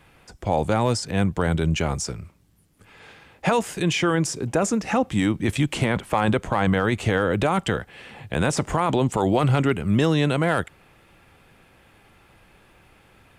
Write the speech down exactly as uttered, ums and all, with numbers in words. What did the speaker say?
Paul Vallis and Brandon Johnson. Health insurance doesn't help you if you can't find a primary care doctor, and that's a problem for one hundred million Americans.